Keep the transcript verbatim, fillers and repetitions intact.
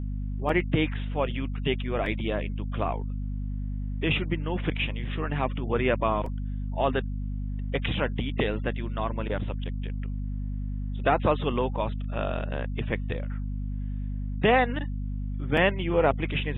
what it takes for you to take your idea into cloud. There should be no friction. You shouldn't have to worry about all the extra details that you normally are subjected to. So that's also low cost uh, effect there. Then when your application is